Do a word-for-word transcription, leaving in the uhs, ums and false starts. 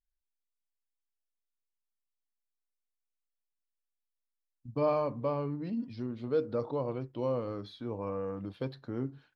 Bah, bah oui, je, je vais être d'accord avec toi euh, sur euh, le fait que